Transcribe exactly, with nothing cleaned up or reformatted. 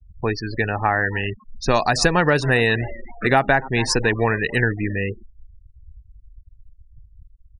place is going to hire me. So I sent my resume in. They got back to me and said they wanted to interview me.